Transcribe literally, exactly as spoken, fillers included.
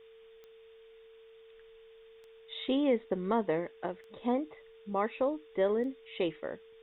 She is the mother of Kent Marshall Dillon Schaefer.